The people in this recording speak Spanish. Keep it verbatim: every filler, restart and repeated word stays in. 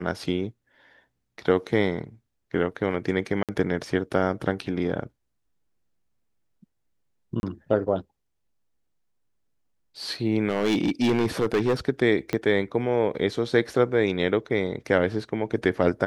así, creo que, creo que uno tiene que mantener cierta tranquilidad. Mm, tal cual. Sí, no, y, y y en estrategias que te, que te den como esos extras de dinero que, que a veces como que te faltan